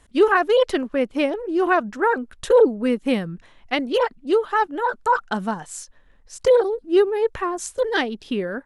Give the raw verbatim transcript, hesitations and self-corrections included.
You have eaten with him, you have drunk too with him, and yet you have not thought of us. Still, you may pass the night here.